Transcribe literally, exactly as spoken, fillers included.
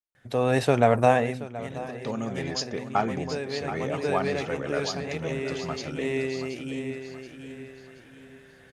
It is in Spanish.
Todo eso, la verdad, es En el tono de este álbum, Seguir a Juanes revela sentimientos más alegres.